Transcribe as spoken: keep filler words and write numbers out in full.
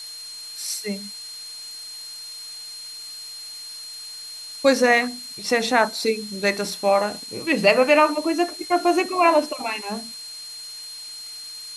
sim. Pois é, isso é chato, sim, deita-se fora. Mas deve haver alguma coisa que dê para fazer com elas também, não é?